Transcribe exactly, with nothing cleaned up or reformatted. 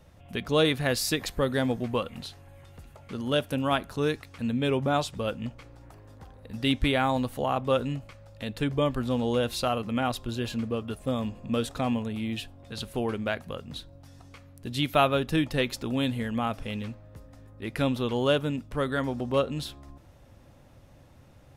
The glaive has six programmable buttons. The left and right click and the middle mouse button, D P I on the fly button, and two bumpers on the left side of the mouse positioned above the thumb, most commonly used as the forward and back buttons. The G five oh two takes the win here in my opinion. It comes with eleven programmable buttons,